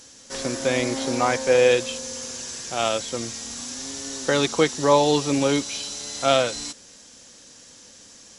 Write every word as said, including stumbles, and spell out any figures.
Some things, some knife edge, uh, some fairly quick rolls and loops. Uh,